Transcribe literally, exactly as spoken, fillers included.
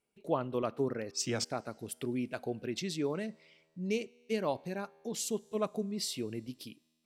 quando la torre sia stata costruita con precisione, né per opera o sotto la commissione di chi.